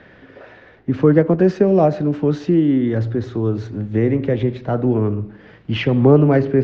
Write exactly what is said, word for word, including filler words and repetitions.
E foi o que aconteceu lá. Se não fosse as pessoas verem que a gente está doando e chamando mais pessoas